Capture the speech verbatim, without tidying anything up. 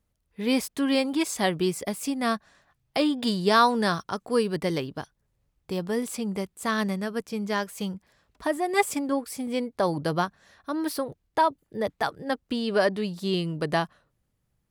ꯔꯦꯁꯇꯣꯔꯦꯟꯠꯒꯤ service ꯑꯁꯤꯅ ꯑꯩꯒꯤ ꯌꯥꯎꯅ ꯑꯀꯣꯏꯕꯗ ꯂꯩꯕ ꯇꯦꯕꯜꯁꯤꯡꯗ ꯆꯥꯅꯅꯕ ꯆꯤꯟꯖꯥꯛꯁꯤꯡ ꯐꯖꯅ ꯁꯤꯟꯗꯣꯛ ꯁꯤꯟꯖꯤꯟ ꯇꯧꯗꯕ ꯑꯃꯁꯨꯡ ꯇꯞꯅ ꯇꯞꯅ ꯄꯤꯕ ꯑꯗꯨ ꯌꯦꯡꯕꯗ